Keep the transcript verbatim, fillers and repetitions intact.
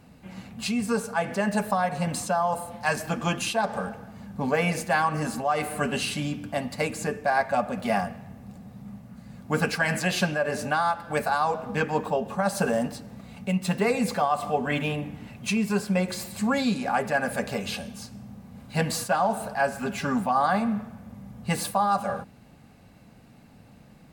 Jesus identified himself as the Good Shepherd who lays down his life for the sheep and takes it back up again. With a transition that is not without biblical precedent, in today's gospel reading, Jesus makes three identifications: himself as the true vine, his Father,